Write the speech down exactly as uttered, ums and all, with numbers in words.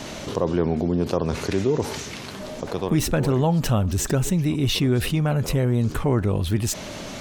We spent a long time discussing the issue of humanitarian corridors. We just